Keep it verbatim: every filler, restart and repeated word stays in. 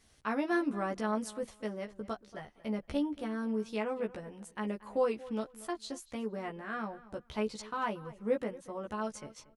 I remember I danced with Philip the butler in a pink gown with yellow ribbons and a coif not such as they wear now, but plaited high with ribbons all about it.